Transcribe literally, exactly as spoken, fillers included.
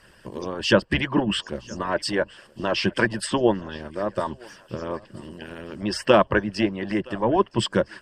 сейчас перегрузка на те наши традиционные, да, там, места проведения летнего отпуска,